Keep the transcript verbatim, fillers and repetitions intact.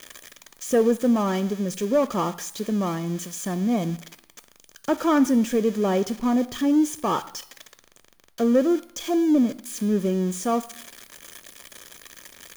So was the mind of Mister Wilcox to the minds of some men. A concentrated light upon a tiny spot. A little ten minutes moving self